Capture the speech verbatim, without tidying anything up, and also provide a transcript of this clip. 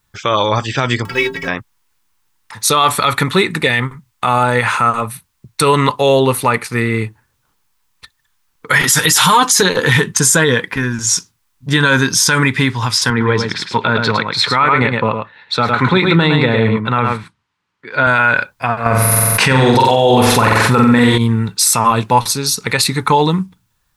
far, or have you have you completed the game? So I've I've completed the game. I have done all of like the. It's it's hard to to say it because you know that so many people have so many ways of expl- uh, to, like, like describing it. But so I've completed the main game and I've uh, I've killed all of like the main side bosses, I guess you could call them.